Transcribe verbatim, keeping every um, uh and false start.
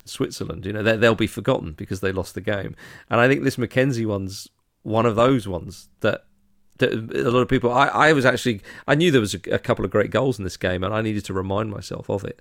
Switzerland. You know, they'll be forgotten because they lost the game. And I think this Mackenzie one's one of those ones that, that a lot of people... I, I was actually... I knew there was a, a couple of great goals in this game, and I needed to remind myself of it.